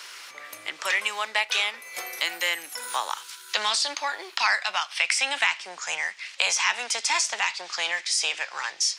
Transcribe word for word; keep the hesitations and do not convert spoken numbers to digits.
and put a new one back in, and then voila. The most important part about fixing a vacuum cleaner is having to test the vacuum cleaner to see if it runs.